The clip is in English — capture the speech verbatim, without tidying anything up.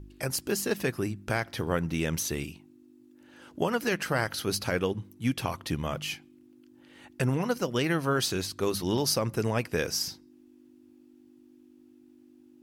and specifically back to Run D M C. One of their tracks was titled You Talk Too Much, and one of the later verses goes a little something like this.